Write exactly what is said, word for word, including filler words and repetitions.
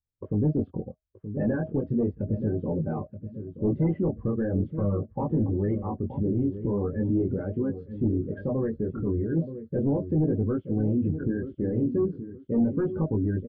from business school. And that's what today's episode is all about. Rotational programs are often great opportunities for M B A graduates to accelerate their careers, as well as to get a diverse range of career experiences in the first couple years